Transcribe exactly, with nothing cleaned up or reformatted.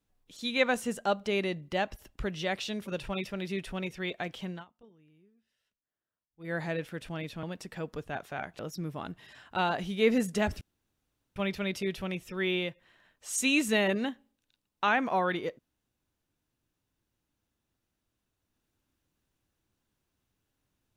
he gave us his updated depth projection for the twenty twenty-two twenty-three. I cannot believe we are headed for twenty twenty. Moment to cope with that fact. Let's move on. Uh, he gave his depth twenty twenty-two twenty-three season. I'm already...